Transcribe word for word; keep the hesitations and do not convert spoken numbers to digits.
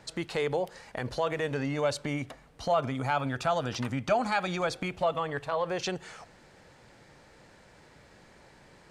S B cable and plug it into the U S B plug that you have on your television. If you don't have a U S B plug on your television,